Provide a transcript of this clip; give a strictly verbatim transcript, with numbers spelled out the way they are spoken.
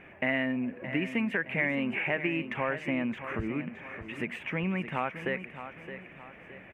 And these things are carrying heavy tar sands crude, which is extremely toxic.